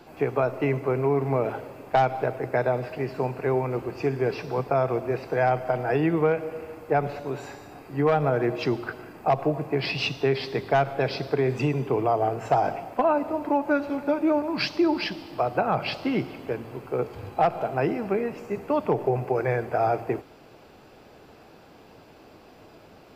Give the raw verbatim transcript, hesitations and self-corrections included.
Ceva timp în urmă, cartea pe care am scris-o împreună cu Silvia Șubotaru despre arta naivă, i-am spus, Ioana Repciuc, apucă-te și citește cartea și prezint-o la lansare. Păi, domn profesor, dar eu nu știu. Și, ba da, știi, pentru că arta naivă este tot o componentă a artei.